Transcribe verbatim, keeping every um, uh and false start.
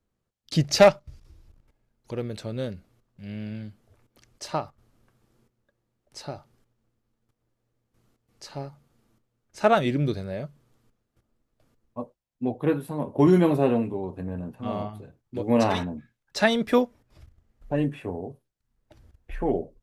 기차? 그러면 저는 음, 차, 차, 차. 사람 이름도 되나요? 어, 뭐 그래도 상관 고유명사 정도 되면은 아, 상관없어요. 뭐 누구나 차임, 아는 차임표? 사인표, 표.